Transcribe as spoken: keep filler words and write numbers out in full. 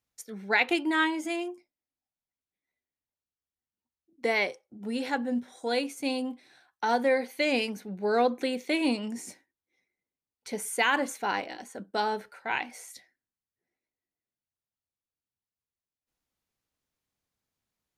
recognizing that we have been placing other things, worldly things, to satisfy us above Christ.